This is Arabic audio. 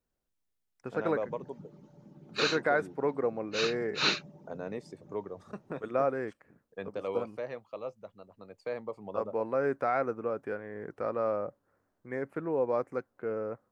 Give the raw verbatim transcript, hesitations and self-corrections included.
انت انا بقى شكلك برضو شكلك بشوف عايز ال... بروجرام ولا ايه؟ انا نفسي في بروجرام. بالله عليك. انت طب لو استنى. فاهم خلاص، ده احنا ده احنا نتفاهم بقى في الموضوع طب ده. والله تعالى دلوقتي يعني، تعالى نقفل وابعت لك